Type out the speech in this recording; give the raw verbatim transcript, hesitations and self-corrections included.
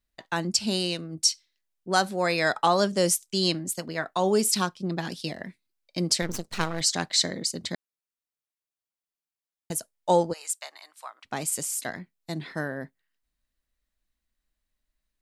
Untamed, Love Warrior, all of those themes that we are always talking about here in terms of power structures, in terms has always been informed by Sister and her